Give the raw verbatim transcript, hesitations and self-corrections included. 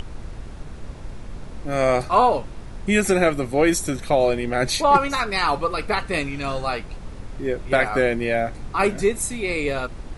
Uh, oh. He doesn't have the voice to call any matches. Well, I mean, not now, but like back then, you know, like... Yeah, back yeah. then, yeah. I did see a... Uh,